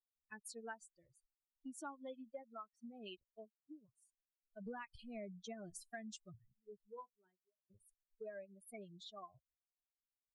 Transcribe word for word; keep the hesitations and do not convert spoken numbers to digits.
At Sir Leicester's, he saw Lady Dedlock's maid, or horse, a black-haired, jealous Frenchwoman, with wolf-like ways, wearing the same shawl.